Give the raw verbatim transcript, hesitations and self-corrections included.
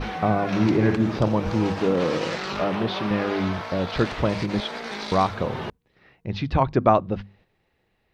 Um, we interviewed someone who was a, a missionary, a church planting missionary in Morocco, and she talked about the